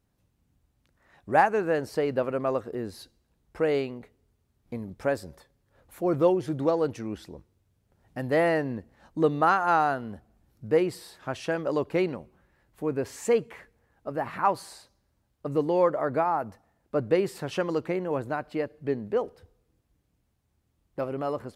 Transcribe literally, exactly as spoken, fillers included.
Rather than say David HaMelech is praying in present for those who dwell in Jerusalem, and then L'ma'an Beis Hashem Elokeinu, for the sake of the house of the Lord our God, but Beis Hashem Elokeinu has not yet been built. David HaMelech is